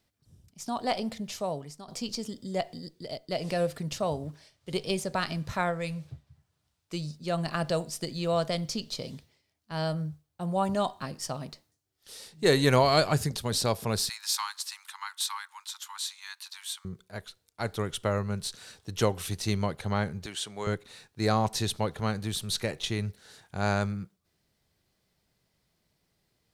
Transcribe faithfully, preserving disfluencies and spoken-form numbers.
it's not letting control. It's not teachers let, let, letting go of control, but it is about empowering the young adults that you are then teaching. Um, and why not outside? Yeah, you know, I, I think to myself, when I see the science team come outside once or twice a year to do some ex- outdoor experiments, the geography team might come out and do some work, the artist might come out and do some sketching. Um,